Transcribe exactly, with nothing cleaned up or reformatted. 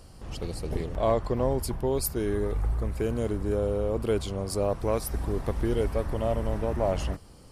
Što do sad bilo? A ako na ulici postoji kontejner gdje je određeno za plastiku, papire i tako, naravno da odlažem.